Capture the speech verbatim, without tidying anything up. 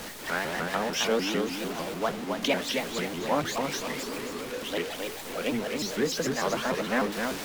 I'll show you what what gets when you watch this. This is how to have it now.